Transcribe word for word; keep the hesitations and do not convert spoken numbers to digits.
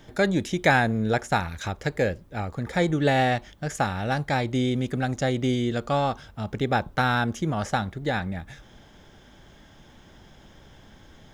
ก็อยู่ที่การรักษาครับถ้าเกิดคนไข้ดูแลรักษาร่างกายดีมีกำลังใจดีแล้วก็ปฏิบัติตามที่หมอสั่งทุกอย่างเนี่ย